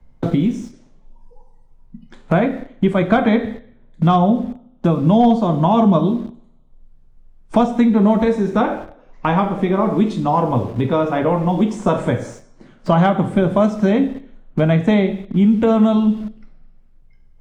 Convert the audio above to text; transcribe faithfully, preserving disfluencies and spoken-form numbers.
piece, right? If I cut it, now the nose or normal, first thing to notice is that I have to figure out which normal, because I don't know which surface. So I have to first say, when I say internal